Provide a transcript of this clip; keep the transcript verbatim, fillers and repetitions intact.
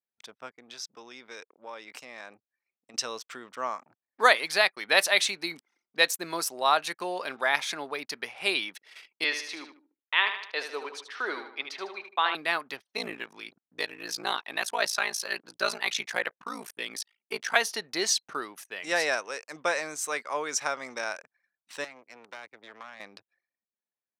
to fucking just believe it while you can until it's proved wrong. Right, exactly. That's actually the that's the most logical and rational way to behave, is to act as though it's true until we find out definitively that it is not. And that's why science doesn't actually try to prove things. It tries to disprove things. Yeah, yeah. But and it's like always having that thing in the back of your mind.